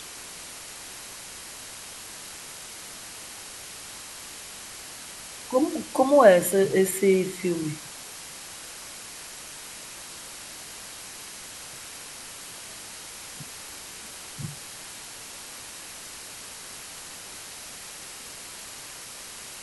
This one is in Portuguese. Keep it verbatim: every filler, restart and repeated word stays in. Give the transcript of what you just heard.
Como, como é essa, esse filme?